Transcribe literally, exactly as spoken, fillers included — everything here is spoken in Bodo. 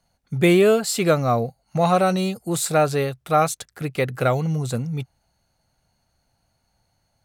बेयो सिगाङाव महारानी उशराजे ट्रास्ट क्रिकेट ग्राउंड मुंजों मिथिजायोमोन।